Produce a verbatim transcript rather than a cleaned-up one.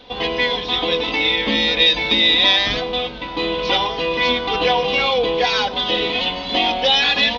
Music when they hear it in the air. Some people don't know God's name. Feel down in